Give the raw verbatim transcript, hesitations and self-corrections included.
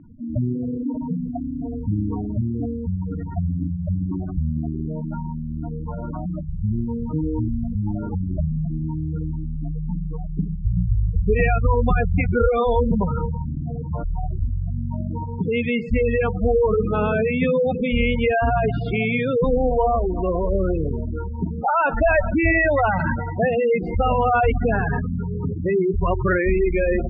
Грянул майский гром, и веселье бурною пьянящую волной окатила. Эй, вставай-ка, и попрыгай